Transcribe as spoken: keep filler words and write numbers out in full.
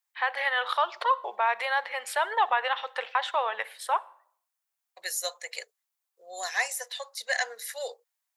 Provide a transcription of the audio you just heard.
هدهن الخلطة وبعدين ادهن سمنة وبعدين احط الحشوة والف، صح؟ بالظبط كده. وعايزة تحطي بقى من فوق